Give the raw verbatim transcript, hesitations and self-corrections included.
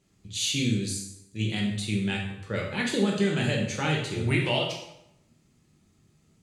choose the M two MacBook Pro. I actually went through in my head and tried to. We bought